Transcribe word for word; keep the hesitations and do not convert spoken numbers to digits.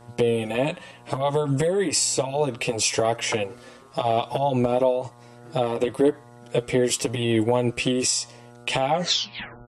bayonet. However, very solid construction, uh, all metal. Uh, the grip appears to be one piece cast.